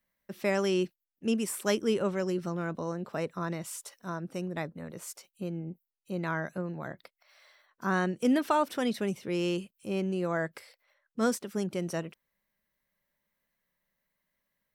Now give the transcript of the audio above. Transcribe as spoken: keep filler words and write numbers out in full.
a fairly, maybe slightly overly vulnerable and quite honest um, thing that I've noticed in in our own work. Um, in the fall of twenty twenty-three in New York, most of LinkedIn's editors